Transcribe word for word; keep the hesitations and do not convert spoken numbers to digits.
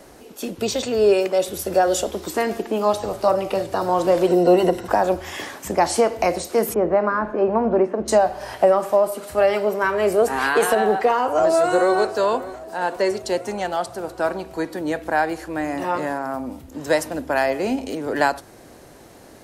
Ти пишеш ли нещо сега, защото последната книга още във вторник, ето там може да я видим дори да покажем. Сега ще, ето ще си я взема, аз я имам, дори съм, че едно твое стихотворение го знам наизуст и съм го казала. Между другото, тези четения на още във вторник, които ние правихме, две сме направили и лято.